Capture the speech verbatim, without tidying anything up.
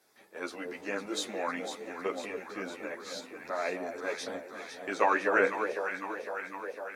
As we begin this morning, we're looking at his next night, and the next thing is, are you ready?